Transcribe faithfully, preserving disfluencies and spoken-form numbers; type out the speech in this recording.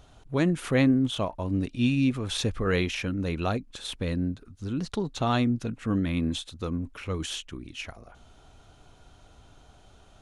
When friends are on the eve of separation, they like to spend the little time that remains to them close to each other.